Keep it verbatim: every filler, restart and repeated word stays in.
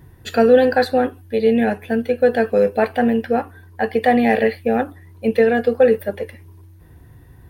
Euskaldunen kasuan, Pirinio Atlantikoetako departamentua Akitania erregioan integratuko litzateke.